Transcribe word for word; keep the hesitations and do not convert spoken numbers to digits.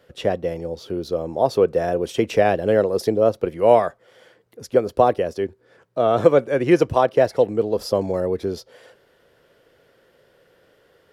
Chad Daniels, who's um, also a dad, which, hey, Chad, I know you're not listening to us, but if you are, let's get on this podcast, dude. Uh, but uh, he has a podcast called Middle of Somewhere, which is